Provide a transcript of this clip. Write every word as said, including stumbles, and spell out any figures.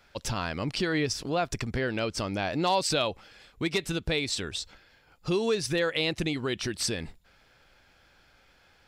time. I'm curious. We'll have to compare notes on that. And also, we get to the Pacers. Who is their Anthony Richardson?